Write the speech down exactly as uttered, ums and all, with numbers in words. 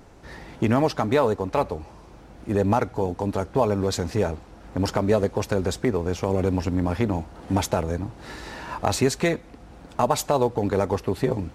Y no hemos cambiado de contrato y de marco contractual en lo esencial. Hemos cambiado de coste del despido, de eso hablaremos, me imagino, más tarde, ¿no? Así es que ha bastado con que la construcción